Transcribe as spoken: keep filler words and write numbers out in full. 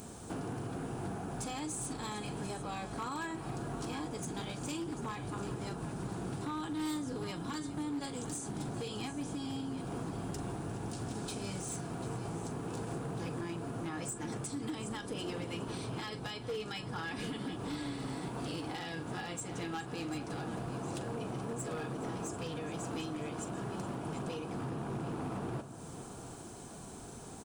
test. And if we have our car, yeah, that's another thing. Apart from if we have partners, or we have husband that is paying everything, which is like mine. No, it's not. No, he's not paying everything. I, I pay my car. he, uh, I said to him, I pay my car. So yeah, so he's paid the rest, paying the rest. I pay the car.